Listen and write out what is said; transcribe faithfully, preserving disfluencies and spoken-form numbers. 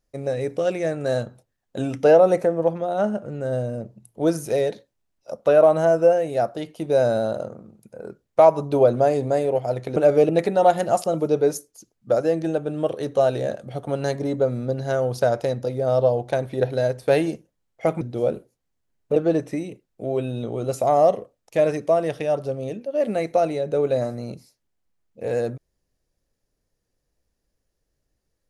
ان ايطاليا ان الطيران اللي كان بنروح معه ان ويز اير. الطيران هذا يعطيك كذا بعض الدول، ما ي- ما يروح على كل الافيل. كنا رايحين اصلا بودابست، بعدين قلنا بنمر ايطاليا بحكم انها قريبة منها وساعتين طيارة وكان في رحلات، فهي بحكم الدول availability وال... والاسعار كانت ايطاليا خيار جميل، غير ان ايطاليا دولة يعني آه،